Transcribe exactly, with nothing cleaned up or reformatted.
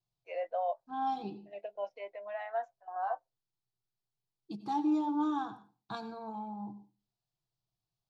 けれど、はい。何とか教えてもらえますか？イタリアは、あの、